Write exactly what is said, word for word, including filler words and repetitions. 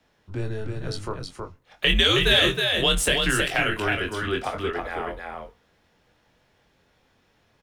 been in been as for as for. I know, I that, know that one sector, one sector category, category that's really popular right now. Right now